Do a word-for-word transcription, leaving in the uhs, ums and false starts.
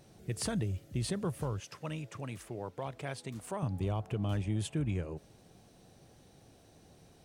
It's Sunday, December first, twenty twenty-four, broadcasting from the Optimize You studio.